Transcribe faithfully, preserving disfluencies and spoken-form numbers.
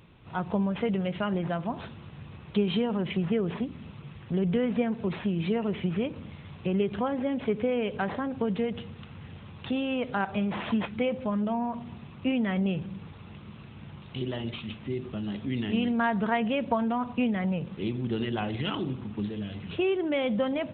a commencé de me faire les avances, que j'ai refusé aussi. Le deuxième aussi, j'ai refusé. Et le troisième, c'était Hassan Odjet qui a insisté pendant une année. Il a insisté pendant une année. Il m'a dragué pendant une année. Et il vous donnait l'argent ou vous proposait l'argent? Il me donnait